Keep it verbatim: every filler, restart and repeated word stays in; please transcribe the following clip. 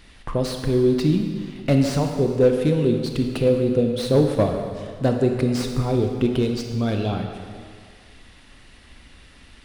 prosperity, and suffered their feelings to carry them so far that they conspired against my life.